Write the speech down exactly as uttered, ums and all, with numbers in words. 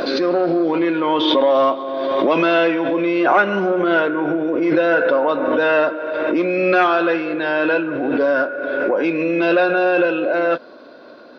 يسره للعسرى وما يغني عنه ماله إذا تردى إن علينا للهدى وإن لنا للآخرة